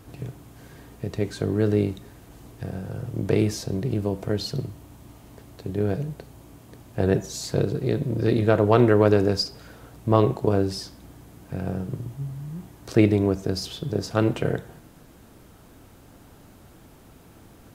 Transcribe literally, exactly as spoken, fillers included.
You know, it takes a really uh, base and evil person to do it. And it says you, you got to wonder whether this monk was um, pleading with this this hunter